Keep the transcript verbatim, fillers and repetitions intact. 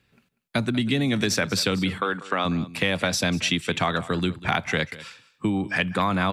At the beginning of this episode, we heard from K F S M chief photographer Luke Patrick, who had gone out